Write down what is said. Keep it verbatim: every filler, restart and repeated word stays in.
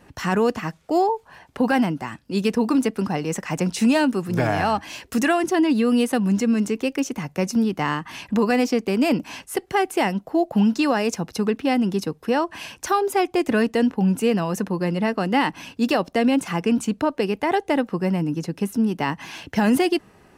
바로 닦고 보관한다. 이게 도금 제품 관리에서 가장 중요한 부분이에요. 네. 부드러운 천을 이용해서 문질문질 깨끗이 닦아줍니다. 보관하실 때는 습하지 않고 공기와의 접촉을 피하는 게 좋고요. 처음 살 때 들어있던 봉지에 넣어서 보관을 하거나 이게 없다면 작은 지퍼백에 따로따로 보관하는 게 좋겠습니다. 변색이